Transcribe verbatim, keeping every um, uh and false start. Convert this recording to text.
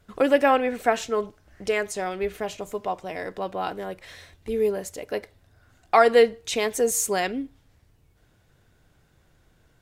Or like, I want to be a professional dancer, I want to be a professional football player, blah, blah. And they're like, be realistic. Like, are the chances slim?